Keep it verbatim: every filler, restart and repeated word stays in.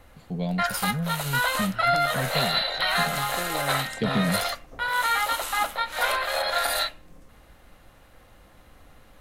Jugábamos así, ¿no? ¿Qué opinas?